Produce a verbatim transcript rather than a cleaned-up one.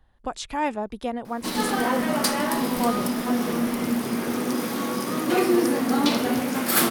Bochkova began at once to scour the